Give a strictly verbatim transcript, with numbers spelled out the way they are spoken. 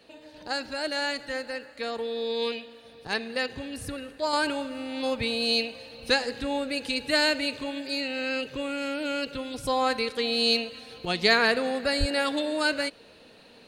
أفلا تذكرون أم لكم سلطان مبين فأتوا بكتابكم إن كنتم صادقين وجعلوا بينه وبين